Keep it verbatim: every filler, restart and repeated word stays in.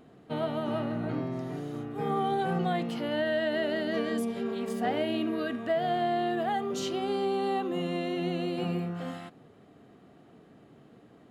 All my cares he fain would bear and cheer me.